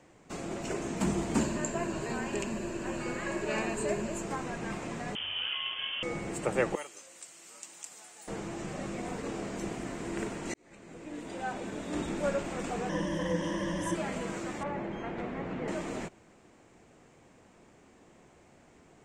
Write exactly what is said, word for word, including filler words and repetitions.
¿Estás de acuerdo?